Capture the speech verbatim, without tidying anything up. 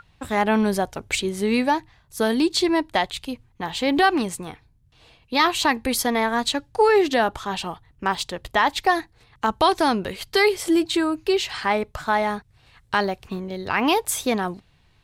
Radonu za to přizýva, so ličíme ptačky našej domizně. Ja však bych se najradšo kúždeho prašal, máš ty ptačka? A potom bych ty sličil, kiž haj praja. Ale kniny Langec je na